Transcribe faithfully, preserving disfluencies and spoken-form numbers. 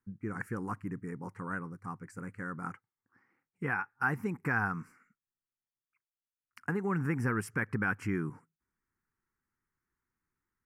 you know, I feel lucky to be able to write on the topics that I care about. Yeah, I think um, I think one of the things I respect about you